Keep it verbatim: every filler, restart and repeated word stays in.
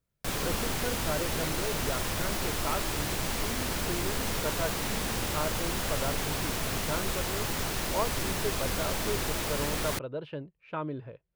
प्रशिक्षण कार्यक्रम में व्याख्यान के साथ तथा खाद्य पदार्थों की पहचान करने और उनसे बचाव के उपकरणों का प्रदर्शन शामिल है।